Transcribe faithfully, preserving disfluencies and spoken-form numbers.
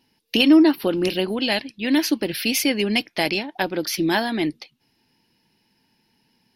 Tiene una forma irregular y una superficie de una hectárea aproximadamente.